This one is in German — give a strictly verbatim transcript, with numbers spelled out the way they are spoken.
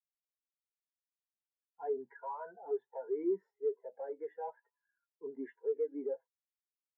Ein Kran aus Paris wird herbeigeschafft, um die Strecke wieder